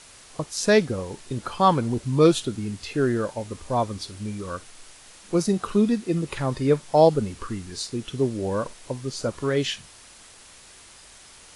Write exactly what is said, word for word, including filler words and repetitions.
Otsego, in common with most of the interior of the province of New York, was included in the county of Albany previously to the War of the Separation.